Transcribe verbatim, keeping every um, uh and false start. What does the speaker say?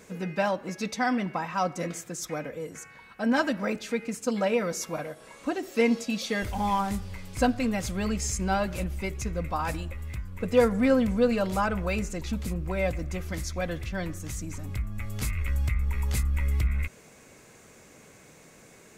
of the belt is determined by how dense the sweater is. Another great trick is to layer a sweater. Put a thin t-shirt on, something that's really snug and fit to the body. But there are really, really a lot of ways that you can wear the different sweater trends this season.